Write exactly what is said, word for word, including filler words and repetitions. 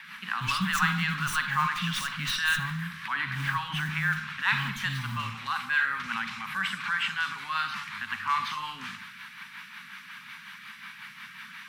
I love the idea of the electronics, just like you said. All your controls are here. It actually fits the boat a lot better. When I, my first impression of it was that the console